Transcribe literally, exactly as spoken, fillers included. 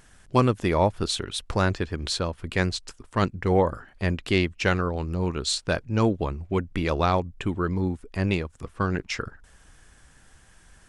One of the officers planted himself against the front door and gave general notice that no one would be allowed to remove any of the furniture.